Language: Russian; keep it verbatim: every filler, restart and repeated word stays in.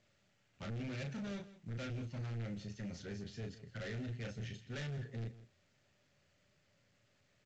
Помимо этого, мы также устанавливаем систему связи в сельских районах и осуществляем их